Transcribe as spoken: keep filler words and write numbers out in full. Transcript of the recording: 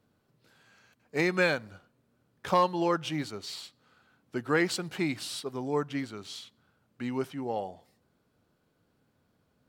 Amen. Come, Lord Jesus. The grace and peace of the Lord Jesus be with you all.